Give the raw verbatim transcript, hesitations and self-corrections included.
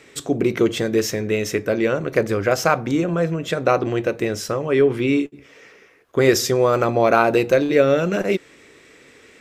descobri que eu tinha descendência italiana, quer dizer, eu já sabia, mas não tinha dado muita atenção. Aí eu vi, conheci uma namorada italiana e